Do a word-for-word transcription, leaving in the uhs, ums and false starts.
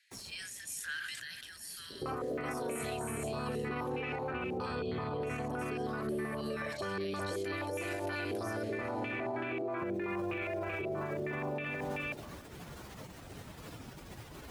Tia, você sabe, né, que eu sou uma pessoa sensível e aceitação muito forte, e aí de sermos certeiros.